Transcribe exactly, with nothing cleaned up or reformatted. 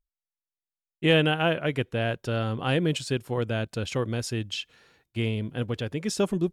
Yeah, and I I get that. Um, I am interested for that uh, short message game, and which I think is still from Blue